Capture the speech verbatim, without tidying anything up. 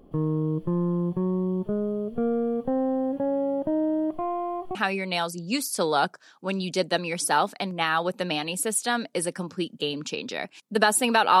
How your nails used to look when you did them yourself and now with the Mani system is a complete game changer. The best thing about all